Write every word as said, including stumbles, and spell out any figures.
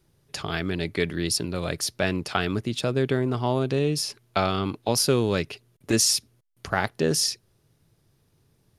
time and a good reason to like spend time with each other during the holidays. Um, also, like this practice